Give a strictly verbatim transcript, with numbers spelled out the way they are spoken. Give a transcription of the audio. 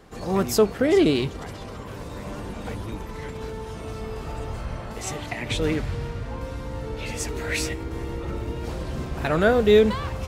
Oh, it's so pretty. Is it actually a... It is a person. I don't know, dude.